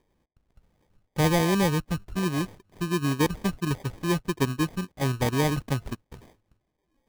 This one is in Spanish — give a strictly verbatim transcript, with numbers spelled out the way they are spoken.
Cada una de estas tribus sigue diversas filosofías que conducen a invariables conflictos.